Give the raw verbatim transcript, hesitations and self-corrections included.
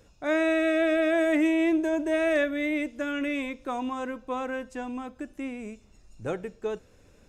ए हिंद देवी तणी कमर पर चमकती धड़कत